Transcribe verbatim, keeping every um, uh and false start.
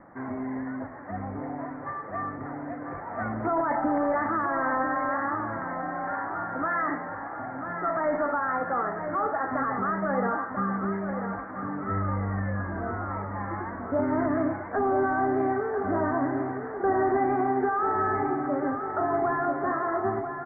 สวัสดีนะคะมาสบายสบายก่อนเข้ากับอากาศมากเลยเนาะ